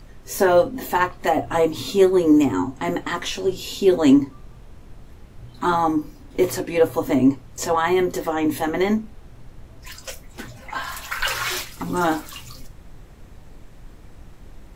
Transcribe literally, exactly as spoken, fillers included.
So the fact that I'm healing now, I'm actually healing, um, it's a beautiful thing. So I am Divine Feminine. I'm gonna